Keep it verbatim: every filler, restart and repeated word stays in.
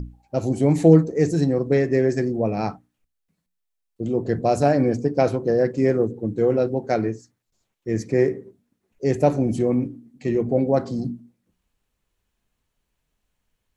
la función fold, este señor B debe ser igual a A. Pues lo que pasa en este caso que hay aquí de los conteos de las vocales es que esta función que yo pongo aquí